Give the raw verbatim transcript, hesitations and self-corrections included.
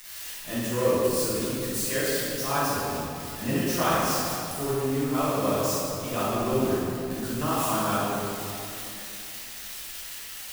and drove so that he could scarce keep his eyes open, and in a trice, before he knew how it was, he got bewildered and could not find out